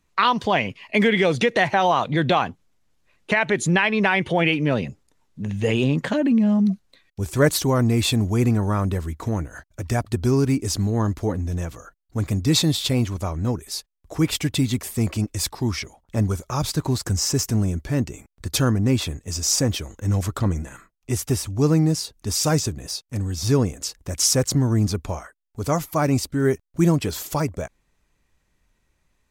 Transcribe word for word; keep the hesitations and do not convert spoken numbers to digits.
I'm playing. And Goody goes, get the hell out. You're done. Cap hits ninety-nine point eight million dollars. They ain't cutting him. With threats to our nation waiting around every corner, adaptability is more important than ever. When conditions change without notice, quick strategic thinking is crucial. And with obstacles consistently impending, determination is essential in overcoming them. It's this willingness, decisiveness, and resilience that sets Marines apart. With our fighting spirit, we don't just fight back.